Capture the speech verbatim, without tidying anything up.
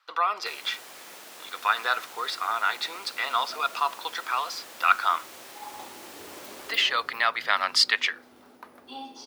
the Bronze Age. You can find that, of course, on iTunes and also at pop culture palace dot com. This show can now be found on Stitcher.